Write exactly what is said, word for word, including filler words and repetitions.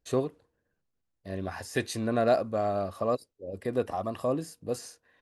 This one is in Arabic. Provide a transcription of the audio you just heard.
شغل. يعني ما حسيتش ان انا لا بقى خلاص كده تعبان خالص، بس